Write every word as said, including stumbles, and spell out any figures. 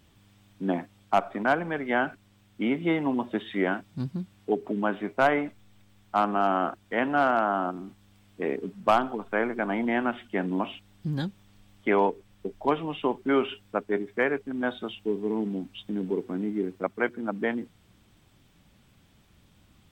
Ναι. Απ' την άλλη μεριά, η ίδια η νομοθεσία, mm-hmm. όπου μας ζητάει ανα ένα ε, μπάγκο, θα έλεγα, να είναι ένας κενός, mm-hmm. και ο, ο κόσμος ο οποίος θα περιφέρεται μέσα στον δρόμο στην Εμποροπανήγυρη θα πρέπει να μπαίνει